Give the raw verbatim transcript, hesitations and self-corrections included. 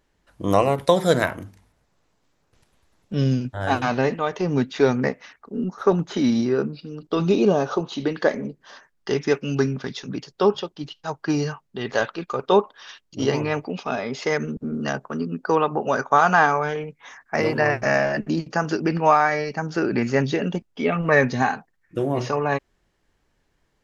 nó là tốt hơn hẳn. Ừ. Đấy. À đấy, nói thêm một trường đấy, cũng không chỉ ừm, tôi nghĩ là không chỉ bên cạnh cái việc mình phải chuẩn bị thật tốt cho kỳ thi học kỳ đâu để đạt kết quả tốt, thì Đúng anh rồi. em cũng phải xem là có những câu lạc bộ ngoại khóa nào, hay hay Đúng rồi. là đi tham dự bên ngoài, tham dự để rèn luyện thích kỹ năng mềm chẳng hạn, Đúng để rồi. sau này